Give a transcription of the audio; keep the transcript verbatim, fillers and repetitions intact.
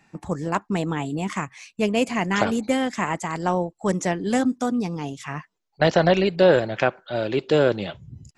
ผลลัพธ์ใหม่ๆเนี่ยค่ะอย่างในฐานะลีดเดอร์ค่ะอาจารย์เราควรจะเริ่มต้นยังไงคะในฐานะลีดเดอร์นะครับเอ่อลีดเดอร์เนี่ย